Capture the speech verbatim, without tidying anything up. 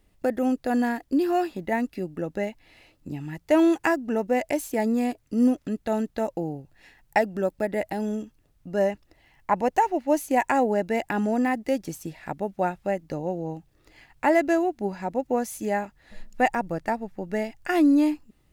Kpeɖeŋutɔ na Nihoa Hideaki gblɔ be nyemate ŋu agblɔ be esia nye nu ŋutɔŋutɔ o. Egblɔ kpe ɖe eŋu be abɔtaƒoƒo sia awɔe be amewo nade dzesi habɔbɔa ƒe dɔwɔwɔ. Alebe wobu habɔbɔ sia ƒe abɔtaƒoƒo be anye